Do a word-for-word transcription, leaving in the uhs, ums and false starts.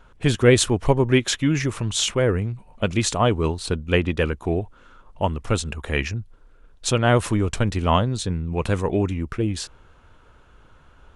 "His Grace will probably excuse you from swearing, at least I will," said Lady Delacour, on the present occasion. "So now for your twenty lines, in whatever order you please."